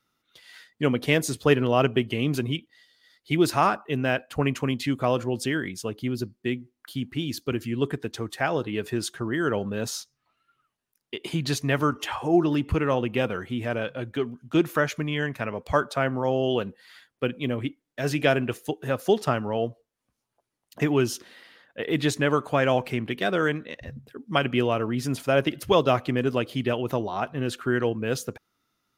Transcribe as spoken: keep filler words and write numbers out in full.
you know, McCants has played in a lot of big games, and he he was hot in that twenty twenty-two College World Series. Like, he was a big key piece. But if you look at the totality of his career at Ole Miss, it, he just never totally put it all together. He had a, a good good freshman year and kind of a part-time role, and but you know, he as he got into full, a full-time role, it was it just never quite all came together. And, and there might be a lot of reasons for that. I think it's well documented. Like, he dealt with a lot in his career at Ole Miss. The